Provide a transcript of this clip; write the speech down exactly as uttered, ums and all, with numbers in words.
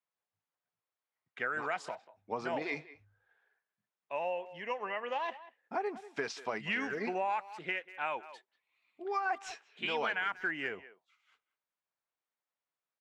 Gary Russell. Wasn't no. me. Oh, you don't remember that? I didn't fist fight you. You blocked hit out. What? He no, went after you.